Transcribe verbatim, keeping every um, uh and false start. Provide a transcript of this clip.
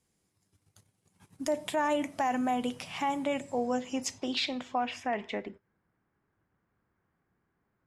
The tried paramedic handed over his patient for surgery.